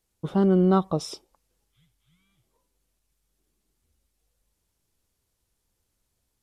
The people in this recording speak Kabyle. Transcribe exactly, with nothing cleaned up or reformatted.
Ufan nnaqes.